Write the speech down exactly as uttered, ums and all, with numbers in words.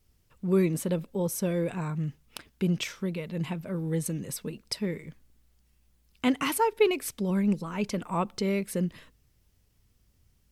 wounds that have also um, been triggered and have arisen this week too. And as I've been exploring light and optics and